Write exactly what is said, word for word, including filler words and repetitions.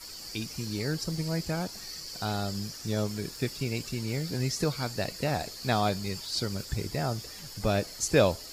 eighteen years, something like that. Um, you know, fifteen, eighteen years, and they still have that debt. Now, I mean, it's certainly paid down, but still,